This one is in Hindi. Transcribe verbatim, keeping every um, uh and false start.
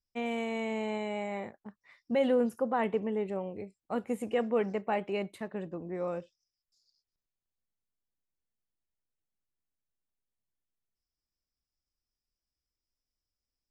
मैं बेलून्स को पार्टी में ले जाऊंगी और किसी का बर्थडे पार्टी अच्छा कर दूंगी। और